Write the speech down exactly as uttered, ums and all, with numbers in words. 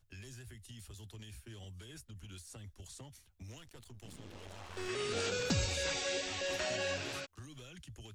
Les effectifs sont en effet en baisse de plus de cinq pour cent, moins quatre pour cent par exemple. Global qui pourrait